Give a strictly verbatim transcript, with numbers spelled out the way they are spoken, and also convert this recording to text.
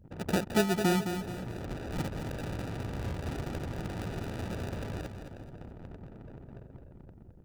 Activity.